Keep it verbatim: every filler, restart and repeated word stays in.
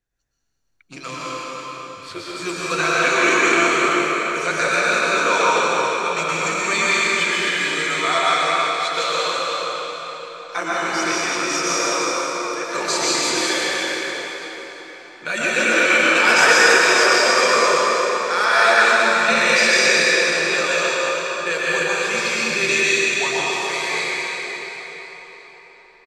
You know, so, so what I do is I got a little, I mean, you bring me in a lot of stuff. I really say this stuff that don't seem fair. Now you gotta, I said this stuff, I didn't say that what Kiki did wasn't fair.